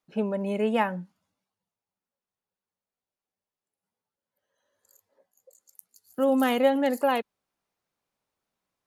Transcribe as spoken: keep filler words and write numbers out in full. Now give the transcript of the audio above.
พิมพ์วันนี้หรือยัง? รู้ไหมเรื่องนั้นกลาย